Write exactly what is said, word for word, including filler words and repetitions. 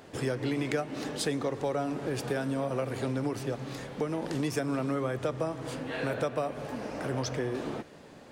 Clínica se incorporan este año a la región de Murcia. Bueno, inician una nueva etapa, una etapa, creemos que